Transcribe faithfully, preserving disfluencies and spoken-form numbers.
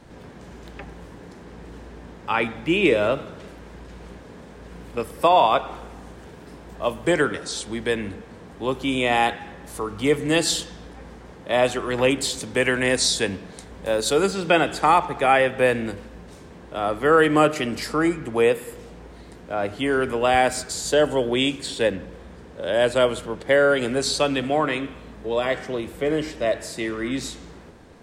idea, the thought of bitterness. We've been looking at forgiveness as it relates to bitterness. And uh, so this has been a topic I have been uh, very much intrigued with uh, here the last several weeks. And uh, as I was preparing, and this Sunday morning, we'll actually finish that series.